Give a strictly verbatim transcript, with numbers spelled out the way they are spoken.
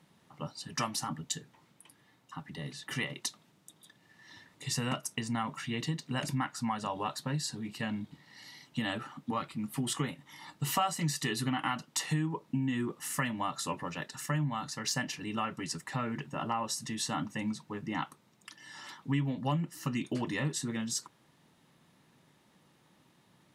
So drum sampler two. Happy days. Create. Okay, so that is now created. Let's maximize our workspace so we can, you know, work in full screen. The first thing to do is we're going to add two new frameworks to our project. Frameworks are essentially libraries of code that allow us to do certain things with the app. We want one for the audio, so we're going to just